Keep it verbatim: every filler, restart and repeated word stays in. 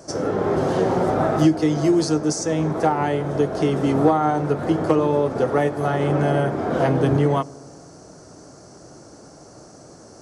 You can use at the same time the K B one, the Piccolo, the Redline, uh, and the new one.